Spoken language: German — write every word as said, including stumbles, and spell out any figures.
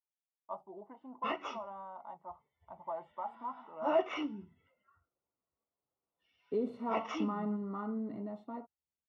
Aus beruflichen Gründen oder einfach, einfach weil es Spaß macht? Oder? Ich habe meinen Mann in der Schweiz